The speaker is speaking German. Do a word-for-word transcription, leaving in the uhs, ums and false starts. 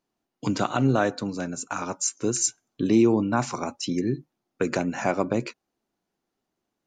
Unter Anleitung seines Arztes Leo Navratil begann Herbeck